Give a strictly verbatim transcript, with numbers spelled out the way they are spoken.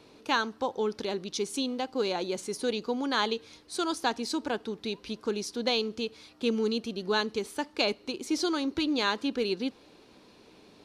Campo, oltre al vice sindaco e agli assessori comunali, sono stati soprattutto i piccoli studenti che, muniti di guanti e sacchetti, si sono impegnati per il ritorno